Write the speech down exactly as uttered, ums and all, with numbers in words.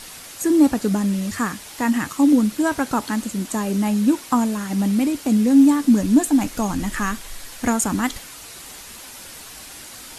ซึ่งในปัจจุบันนี้ค่ะการหาข้อมูลเพื่อประกอบการตัดสินใจในยุคออนไลน์มันไม่ได้เป็นเรื่องยากเหมือนเมื่อสมัยก่อนนะคะเราสามารถ